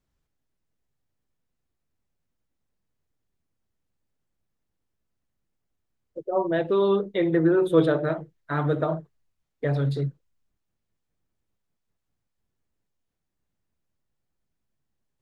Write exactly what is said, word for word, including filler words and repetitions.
बताओ, मैं तो इंडिविजुअल सोचा था। आप बताओ क्या सोचे।